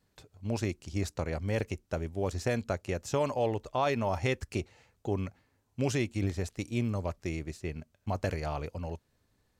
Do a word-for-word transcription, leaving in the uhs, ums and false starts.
musiikkihistorian merkittävin vuosi sen takia, että se on ollut ainoa hetki, kun musiikillisesti innovatiivisin materiaali on ollut